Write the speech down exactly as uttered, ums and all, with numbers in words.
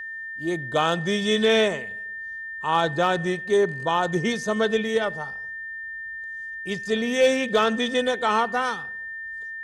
ये गांधी जी ने आजादी के बाद ही समझ लिया था। इसलिए ही गांधी जी ने कहा था